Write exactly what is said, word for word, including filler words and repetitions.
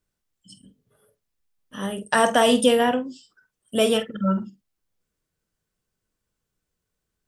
Ay, hasta ahí llegaron. Leyeron.